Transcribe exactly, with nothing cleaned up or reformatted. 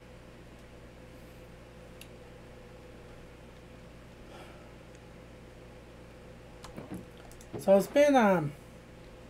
So it's been um